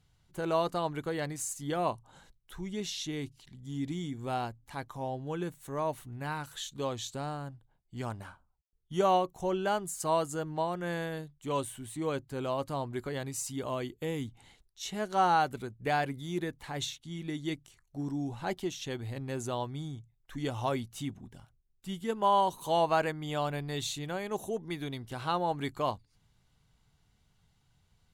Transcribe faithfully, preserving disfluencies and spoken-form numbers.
اطلاعات آمریکا یعنی سیا توی شکلگیری و تکامل فراف نقش داشتن یا نه؟ یا کلاً سازمان جاسوسی و اطلاعات آمریکا یعنی سی آی ای چقدر درگیر تشکیل یک گروهک شبه نظامی توی هایتی بودن؟ دیگه ما خاورمیانه نشینا اینو خوب میدونیم که هم آمریکا